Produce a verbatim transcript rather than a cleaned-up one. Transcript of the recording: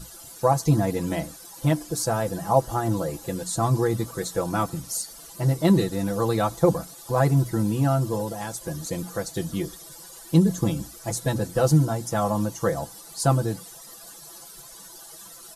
Frosty night in May, camped beside an alpine lake in the Sangre de Cristo Mountains, and it ended in early October, gliding through neon gold aspens in Crested Butte. In between, I spent a dozen nights out on the trail, summited